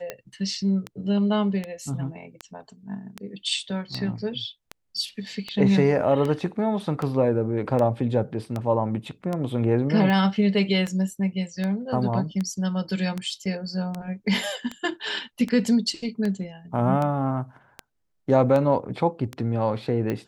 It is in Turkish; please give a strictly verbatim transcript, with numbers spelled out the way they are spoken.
taşındığımdan beri sinemaya gitmedim. Yani bir üç dört Ha. yıldır hiçbir E fikrim yok. şeye arada çıkmıyor musun Kızılay'da, böyle Karanfil Caddesi'ne falan bir çıkmıyor musun? Gezmiyor musun? Karanfil'de gezmesine geziyorum da dur Tamam. bakayım sinema duruyormuş diye özel olarak. Dikkatimi çekmedi yani. Ha. Ya ben o çok gittim ya o şeyde işte